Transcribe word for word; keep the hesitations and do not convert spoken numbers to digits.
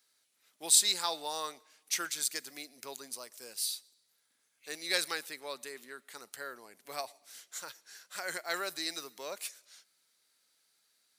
We'll see how long churches get to meet in buildings like this. And you guys might think, well, Dave, you're kind of paranoid. Well, I read the end of the book.